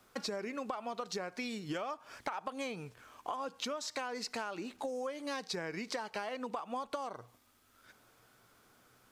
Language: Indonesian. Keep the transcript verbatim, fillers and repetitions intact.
Ngajari numpak motor jati, ya tak penging. Ojo sekali-sekali kowe ngajari cah kae numpak motor.